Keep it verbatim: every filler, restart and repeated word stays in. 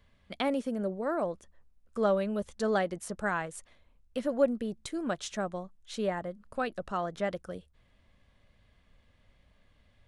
anything in the world, glowing with delighted surprise. If it wouldn't be too much trouble, she added, quite apologetically.